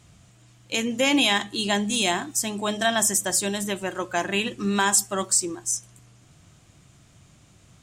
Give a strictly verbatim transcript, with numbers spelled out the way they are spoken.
En Denia y Gandía se encuentran las estaciones de ferrocarril más próximas.